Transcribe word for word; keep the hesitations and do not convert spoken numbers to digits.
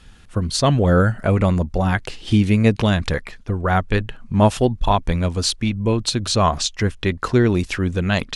From somewhere out on the black, heaving Atlantic, the rapid, muffled popping of a speedboat's exhaust drifted clearly through the night.